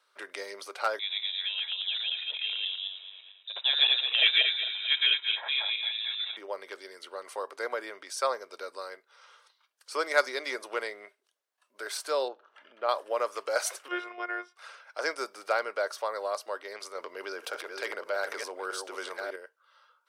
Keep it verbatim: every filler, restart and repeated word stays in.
games, the Tiger... You want to give the Indians a run for it, but they might even be selling at the deadline. So then you have the Indians winning. They're still not one of the best division winners. I think that the Diamondbacks finally lost more games than them, but maybe they've took it, taken it back as the worst division leader.